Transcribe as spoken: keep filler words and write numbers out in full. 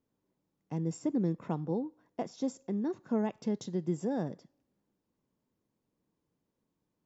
And the cinnamon crumble adds just enough character to the dessert.